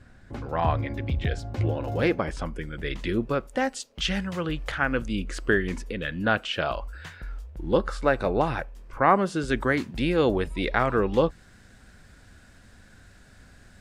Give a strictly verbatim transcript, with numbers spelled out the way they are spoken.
wrong and to be just blown away by something that they do, but that's generally kind of the experience in a nutshell. Looks like a lot, promises a great deal with the outer look.